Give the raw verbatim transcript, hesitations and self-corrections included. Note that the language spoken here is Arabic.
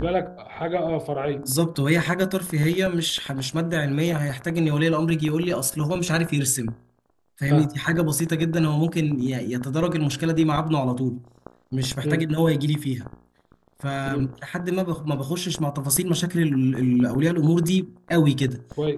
بالك حاجه اه فرعيه. بالظبط، وهي حاجه ترفيهيه، مش مش ماده علميه هيحتاج ان ولي الامر يجي يقول لي اصل هو مش عارف يرسم. فاهمني؟ دي فاهم. حاجه بسيطه جدا، هو ممكن ي- يتدرج المشكله دي مع ابنه على طول، مش محتاج ان مم. هو يجي لي فيها. مم. فلحد ما بخ- ما بخشش مع تفاصيل مشاكل ال- ال- اولياء الامور دي قوي كده. كويس.